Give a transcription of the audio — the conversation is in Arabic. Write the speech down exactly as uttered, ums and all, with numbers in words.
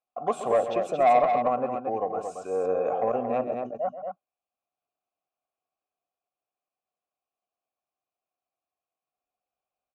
بص، هو تشيلسي انا اعرف ان هو نادي كوره، بس آه، حوار ان هي الأندية ده.